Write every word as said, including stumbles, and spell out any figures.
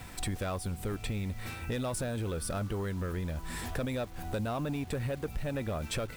two thousand thirteen. In Los Angeles, I'm Dorian Marina. Coming up, the nominee to head the Pentagon, Chuck